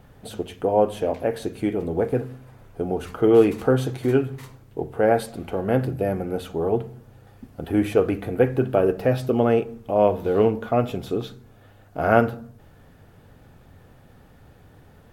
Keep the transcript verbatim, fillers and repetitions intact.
which God shall execute on the wicked, who most cruelly persecuted, oppressed, and tormented them in this world, and who shall be convicted by the testimony of their own consciences, and